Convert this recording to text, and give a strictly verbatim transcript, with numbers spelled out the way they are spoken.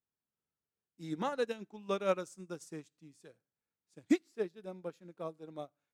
iman eden kulları arasında seçtiyse, sen hiç secdeden başını kaldırma,